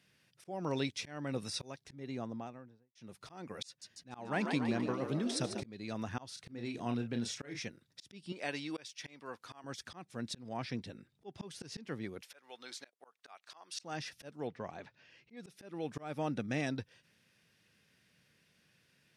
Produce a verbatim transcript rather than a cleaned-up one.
Formerly chairman of the Select Committee on the Modernization of Congress, now ranking member of a new subcommittee on the House Committee on Administration, speaking at a U S Chamber of Commerce conference in Washington. We'll post this interview at federalnewsnetwork.com slash Federal Drive. Hear the Federal Drive on demand